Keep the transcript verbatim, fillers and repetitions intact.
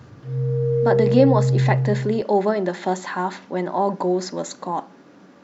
But the game was effectively over in the first half when all goals were scored